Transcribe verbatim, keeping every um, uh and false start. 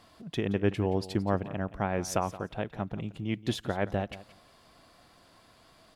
to individuals to more of an enterprise software type company. Can you describe that?